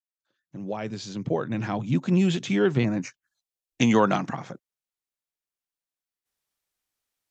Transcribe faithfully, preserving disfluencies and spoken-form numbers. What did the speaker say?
and why this is important and how you can use it to your advantage in your nonprofit.